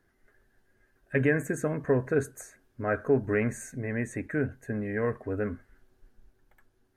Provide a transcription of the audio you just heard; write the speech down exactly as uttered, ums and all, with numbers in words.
Against his own protests, Michael brings Mimi Siku to New York with him.